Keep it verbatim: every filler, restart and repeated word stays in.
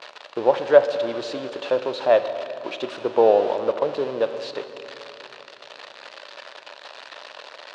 With what address did he receive the turtle's head, which did for the ball on the pointed end of the stick?